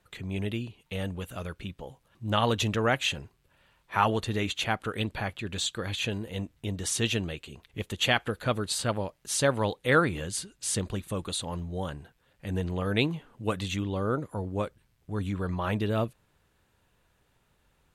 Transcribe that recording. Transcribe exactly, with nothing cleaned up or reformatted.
community, and with other people. Knowledge and direction. How will today's chapter impact your discretion in, in decision-making? If the chapter covered several several areas, simply focus on one. And then learning. What did you learn, or what were you reminded of?